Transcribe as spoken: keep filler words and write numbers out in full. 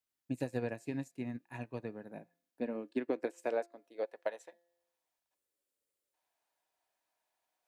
Mis aseveraciones tienen algo de verdad, pero quiero contrastarlas contigo, ¿te parece?